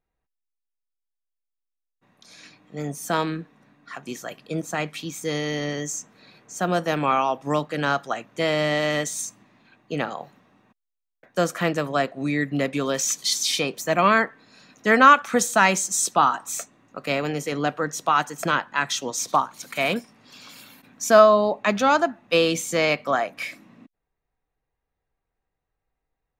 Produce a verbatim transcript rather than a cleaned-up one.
And then some have these like inside pieces. Some of them are all broken up like this, you know, those kinds of like weird nebulous shapes that aren't, they're not precise spots, okay? When they say leopard spots, it's not actual spots, okay? So I draw the basic like